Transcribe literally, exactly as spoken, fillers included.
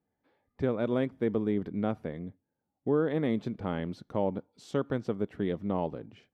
till at length they believed nothing, were in ancient times called serpents of the tree of knowledge,